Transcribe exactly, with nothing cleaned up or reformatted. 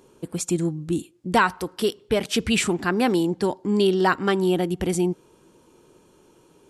questi dubbi, dato che percepisce un cambiamento nella maniera di presentare.